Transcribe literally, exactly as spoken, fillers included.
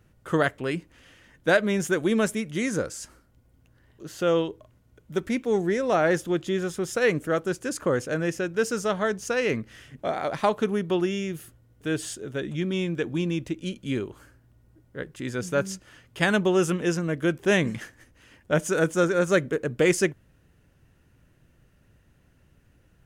correctly, that means that we must eat Jesus. So the people realized what Jesus was saying throughout this discourse, and they said, this is a hard saying. Uh, how could we believe this, that you mean that we need to eat you? Right, Jesus, mm-hmm. that's cannibalism isn't a good thing. that's, that's, that's like a basic